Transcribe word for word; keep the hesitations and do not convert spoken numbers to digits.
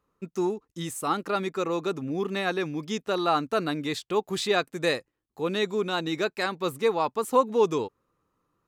ಅಂತೂ ಈ ಸಾಂಕ್ರಾಮಿಕ ರೋಗದ್ ಮೂರ್ನೇ ಅಲೆ ಮುಗೀತಲ ಅಂತ ನಂಗೆಷ್ಟೋ ಖುಷಿ ಆಗ್ತಿದೆ. ಕೊನೆಗೂ ನಾನೀಗ ಕ್ಯಾಂಪಸ್ಗೆ ವಾಪಸ್ ಹೋಗ್ಬೋದು.